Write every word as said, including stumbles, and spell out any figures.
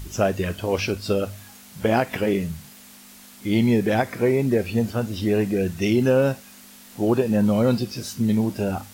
seit der Torschütze Berggren. Emil Berggren, der vierundzwanzigjährige Däne, wurde in der neunundsiebzigsten Minute